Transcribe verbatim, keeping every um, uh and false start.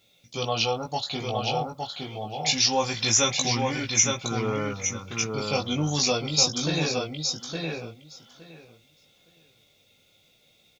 Tu peux nager à n'importe quel moment, n'importe quel moment. Tu joues avec des inconnus, des inconnus. Tu peux, tu peux faire de nouveaux amis, c'est très, amis, c'est très.